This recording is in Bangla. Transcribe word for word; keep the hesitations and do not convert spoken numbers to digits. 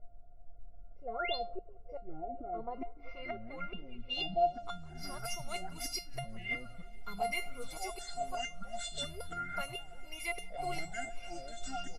আমাদের সেরা কর্মী সব সময় দুশ্চিন্তা হয়ে আমাদের প্রতিযোগী কোম্পানি নিজেদের তুলে